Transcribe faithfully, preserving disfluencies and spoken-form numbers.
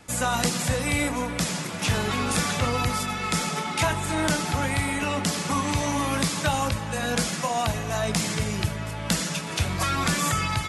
Side table, the curtains are closed, the cat's in a cradle. Who would have thought that a boy like me